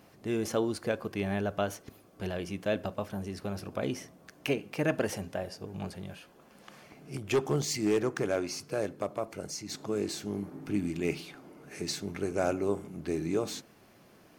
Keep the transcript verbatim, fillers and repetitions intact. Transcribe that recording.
de esa búsqueda cotidiana de la paz, pues la visita del Papa Francisco a nuestro país. ¿Qué, qué representa eso, Monseñor? Yo considero que la visita del Papa Francisco es un privilegio, es un regalo de Dios.